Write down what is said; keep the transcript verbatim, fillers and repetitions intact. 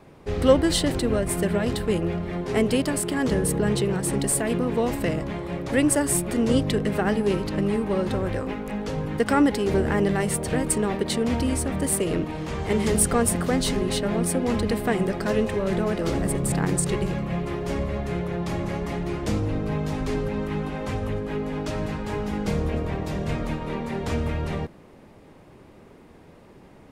Global shift towards the right wing and data scandals plunging us into cyber warfare brings us the need to evaluate a new world order. The committee will analyze threats and opportunities of the same, and hence consequentially shall also want to define the current world order as it stands today.